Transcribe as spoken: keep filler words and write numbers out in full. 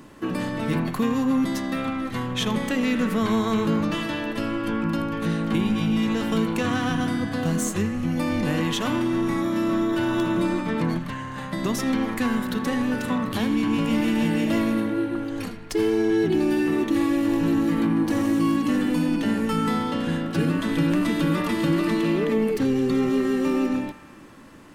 Écoute chanter le vent, il regarde passer les gens. Dans son cœur tout est tranquille.